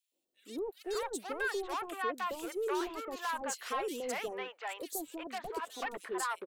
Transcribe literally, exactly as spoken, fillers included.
रोज बना झाँक आटा के दही मिला के खाई छै नहीं जाइन एकर स्वाद बड़ खराब